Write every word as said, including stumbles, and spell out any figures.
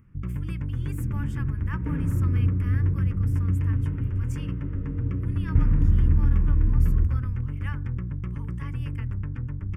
उनले बीस वर्षभन्दा बढी समय काम गरेको संस्था छोडेपछि उनी अब के गरौँ र कसो गरौँ भएर भौतारिएका